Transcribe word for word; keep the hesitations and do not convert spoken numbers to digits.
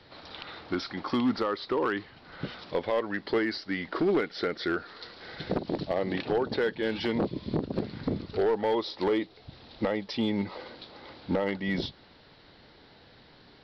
This concludes our story of how to replace the coolant sensor on the Ortec engine or most late nineteen nineties